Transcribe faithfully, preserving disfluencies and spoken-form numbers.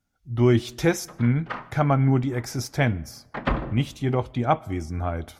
Durch Testen kann man nur die Existenz, nicht jedoch die Abwesenheit